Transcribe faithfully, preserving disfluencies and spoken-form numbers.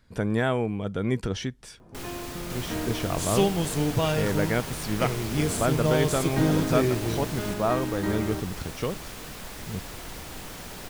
נתניהו, מדענית ראשית לשעבר, בהגנת הסביבה. בא לדבר איתנו על צעד פחות מדובר באנרגיות המתחדשות.